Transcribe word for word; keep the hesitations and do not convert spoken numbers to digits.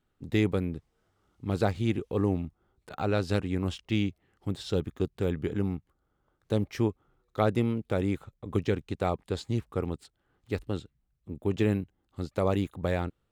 دیوبند مظاہر علوم تہٕ الازہر یونیورسٹی ہُند سٲبقہٕ طالبہِ عٔلِم تٔمۍ چھُ قادم تاریخ گُجر کتاب تصنیف کٔرمٕژ یَتھ منٛز گجرٮ۪ن ہٕنٛز توٲریخ بیان۔